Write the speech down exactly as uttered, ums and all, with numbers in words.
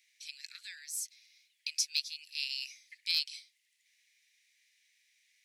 working with others into making a big